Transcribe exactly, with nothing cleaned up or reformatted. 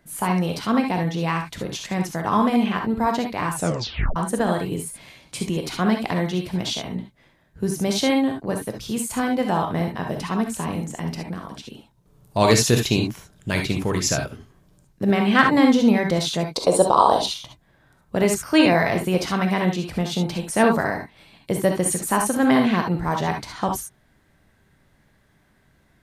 signed the Atomic Energy Act, which transferred all Manhattan Project assets and responsibilities to the Atomic Energy Commission, whose mission was the peacetime development of atomic science and technology. August fifteenth, nineteen forty-seven. The Manhattan Engineer District is abolished. What is clear as the Atomic Energy Commission takes over is that the success of the Manhattan Project helps